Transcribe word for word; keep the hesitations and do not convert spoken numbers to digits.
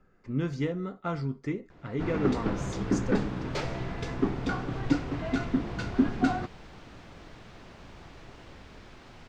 Neuvième ajouté a également Sixte ajouté.